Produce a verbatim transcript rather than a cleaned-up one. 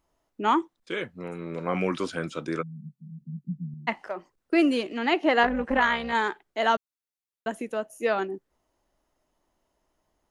No? Sì, non non ha molto senso a dire Ecco, quindi non è che la l'Ucraina è la la situazione.